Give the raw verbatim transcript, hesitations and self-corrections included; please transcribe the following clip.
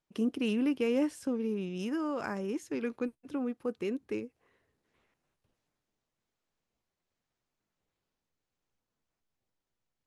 Qué increíble que hayas sobrevivido a eso y lo encuentro muy potente.